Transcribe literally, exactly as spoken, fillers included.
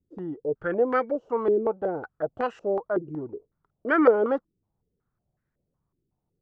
di opanima bosome no da ɛtɔ so aduonu. Me maame